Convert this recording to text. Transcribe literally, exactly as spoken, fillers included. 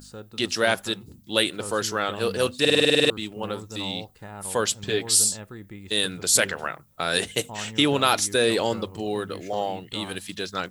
get drafted late in the first round. He'll he'll be one of the first picks in the second round. Uh, he will not stay on the board long, even if he does not